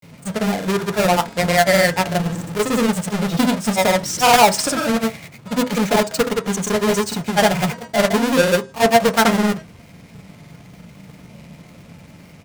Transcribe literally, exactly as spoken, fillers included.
something that we put a lot in there. This isn't something you need to solve. Something you can control to put this in ways to be better. And we all have the time.